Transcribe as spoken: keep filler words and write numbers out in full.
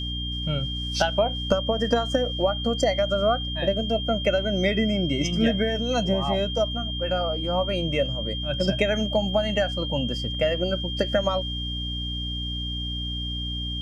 হুম তারপর তারপর যেটা আছে ওয়াটটা হচ্ছে এক হাজার ওয়াট এটা কিন্তু আপনার কেরাবিন মেড ইন ইন্ডিয়া স্টিল বের না যেহেতু আপনার এটা ইয়ে হবে ইন্ডিয়ান হবে কিন্তু কেরাবিন কোম্পানিটা আসলে কোন দেশের কেরাবিনের প্রত্যেকটা মাল